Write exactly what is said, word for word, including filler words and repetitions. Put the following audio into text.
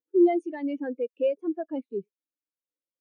훈련 시간을 선택해 참석할 수 있습니다.